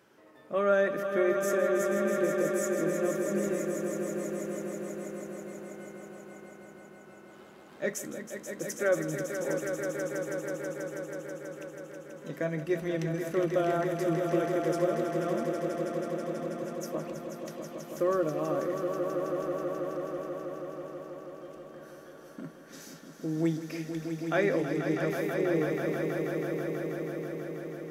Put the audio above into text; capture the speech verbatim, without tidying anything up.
Alright, if Craig says that that's enough. Excellent. Let's grab him. You kind of give me a mithril bag to collect it as well, you know? It's fine. Third eye. Weak. I only have